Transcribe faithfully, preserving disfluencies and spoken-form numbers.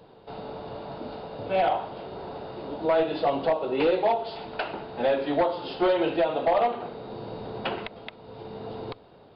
Now, lay this on top of the airbox, and if you watch the streamers down the bottom,